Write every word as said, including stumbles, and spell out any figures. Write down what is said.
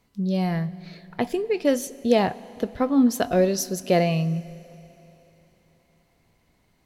Yeah. I think because, yeah, the problems that Otis was getting